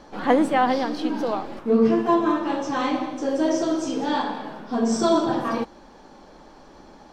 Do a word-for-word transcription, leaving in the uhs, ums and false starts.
很小很想去做。有看到吗？刚才正在受饥饿，很瘦的孩子。